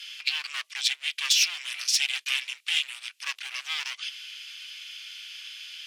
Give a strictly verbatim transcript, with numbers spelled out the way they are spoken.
Il giorno ha proseguito assume la serietà e l'impegno del proprio lavoro.